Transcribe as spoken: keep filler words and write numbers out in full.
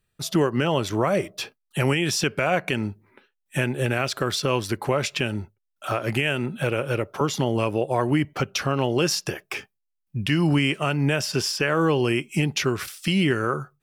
Stuart Mill is right. And we need to sit back and and and ask ourselves the question, uh, again, at a, at a personal level, are we paternalistic? Do we unnecessarily interfere